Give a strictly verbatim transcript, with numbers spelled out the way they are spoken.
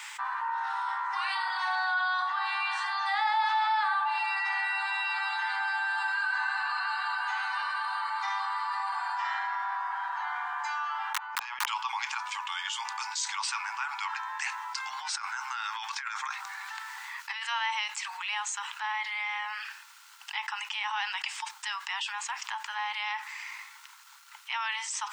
tretten-fjorten-åringer som ønsker å sende inn der, men du har blitt bedt om å sende inn. Hva betyr det for deg? Jeg vet hva, det er helt utrolig, altså. Det er, jeg kan ikke, jeg har ennå ikke fått det oppi her, som jeg har sagt, at det er, jeg var litt satt